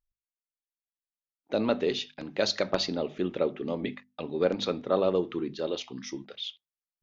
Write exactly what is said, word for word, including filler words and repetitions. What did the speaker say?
Tanmateix, en cas que passin el filtre autonòmic, el govern central ha d'autoritzar les consultes.